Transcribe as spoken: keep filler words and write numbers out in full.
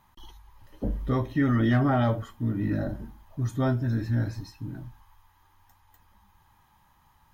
Tokio lo llama a la oscuridad, justo antes de ser asesinado.